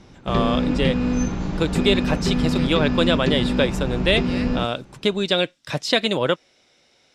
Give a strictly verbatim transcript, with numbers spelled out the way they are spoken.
어, 이제 그 두 개를 같이 계속 이어갈 거냐 마냐 이슈가 있었는데 어, 국회 부의장을 같이 하기는 어렵.